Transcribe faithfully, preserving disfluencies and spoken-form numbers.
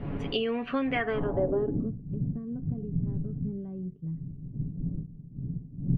y un fondeadero de barcos están localizados en la isla.